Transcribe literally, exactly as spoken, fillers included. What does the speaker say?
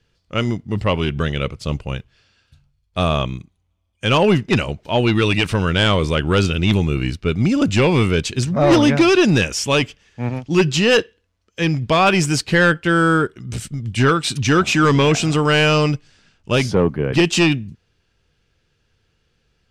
I mean, we'll probably bring it up at some point. Um, and all we, you know, all we really get from her now is like Resident Evil movies. But Mila Jovovich is really oh, yeah. good in this. Like, mm-hmm. legit embodies this character, jerks jerks your emotions around. Like, so good. Get you